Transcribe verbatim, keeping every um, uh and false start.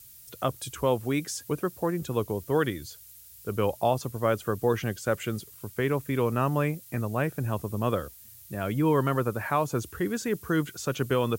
up to twelve weeks with reporting to local authorities. The bill also provides for abortion exceptions for fatal fetal anomaly and the life and health of the mother. Now, you will remember that the House has previously approved such a bill in the